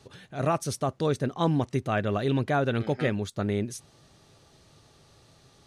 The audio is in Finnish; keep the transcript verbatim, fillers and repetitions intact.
ratsastaa toisten ammattitaidolla ilman käytännön kokemusta, niin